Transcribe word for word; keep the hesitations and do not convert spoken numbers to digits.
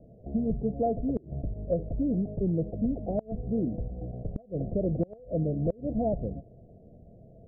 He was just like you, a student in the T I S D. Heaven put a door and then made it happen.